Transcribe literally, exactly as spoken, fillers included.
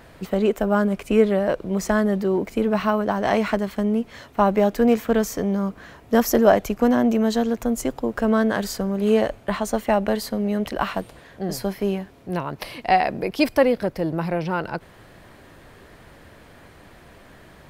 الفريق تبعنا كتير مساند وكتير بحاول على أي حدا فني، فبيعطوني الفرص إنه بنفس الوقت يكون عندي مجال للتنسيق وكمان أرسم، واللي هي رح أصفي على برسم يوم الأحد بالصوفية. نعم. كيف طريقة المهرجان؟